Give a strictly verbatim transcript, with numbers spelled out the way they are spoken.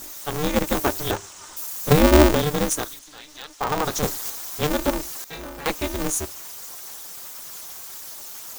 അംഗീകരിക്കാൻ പറ്റില്ല. Premium delivery സർവീസിനായി ഞാൻ പണമടച്ചു, എന്നിട്ടും പാക്കേജ് മിസ്സിംഗ്.